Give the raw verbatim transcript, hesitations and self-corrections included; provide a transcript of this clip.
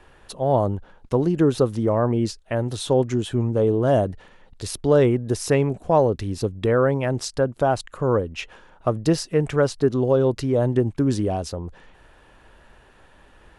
on, the leaders of the armies and the soldiers whom they led displayed the same qualities of daring and steadfast courage, of disinterested loyalty and enthusiasm,